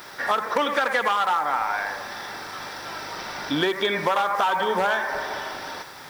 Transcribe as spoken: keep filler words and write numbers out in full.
और खुल करके बाहर आ रहा है। लेकिन बड़ा ताजुब है